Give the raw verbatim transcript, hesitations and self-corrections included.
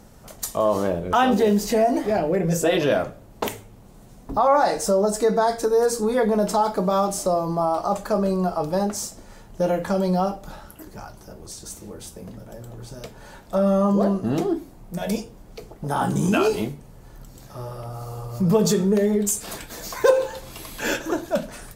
Oh man. I'm James Chen. Yeah, wait a minute. Sajam. All right, so let's get back to this. We are going to talk about some uh, upcoming events that are coming up. God, that was just the worst thing that I've ever said. Um, what? Hmm? Nani? Nani? Nani? Uh, Bunch of nerds.